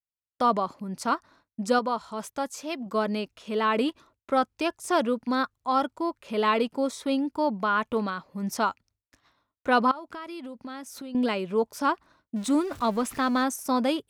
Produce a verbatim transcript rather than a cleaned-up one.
तब हुन्छ जब हस्तक्षेप गर्ने खेलाडी प्रत्यक्ष रूपमा अर्को खेलाडीको स्विङको बाटोमा हुन्छ, प्रभावकारी रूपमा स्विङलाई रोक्छ, जुन अवस्थामा सधैँ